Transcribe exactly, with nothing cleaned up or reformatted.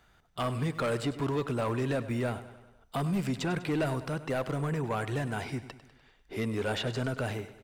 आम्ही काळजीपूर्वक लावलेल्या बिया आम्ही विचार केला होता त्याप्रमाणे वाढल्या नाहीत. हे निराशाजनक आहे.